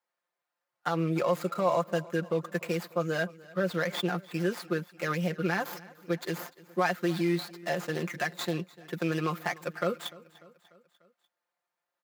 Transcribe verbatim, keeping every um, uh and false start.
Um, you also co-authored the book The Case for the Resurrection of Jesus with Gary Habermas, which is widely used as an introduction to the minimal facts approach.